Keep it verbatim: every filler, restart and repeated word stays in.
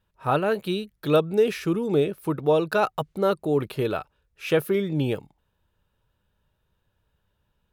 हालाँकि, क्लब ने शुरू में फ़ुटबॉल का अपना कोड खेला, शेफ़ील्ड नियम।